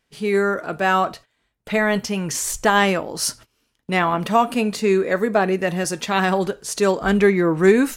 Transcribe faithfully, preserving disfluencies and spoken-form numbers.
here about parenting styles. Now, I'm talking to everybody that has a child still under your roof.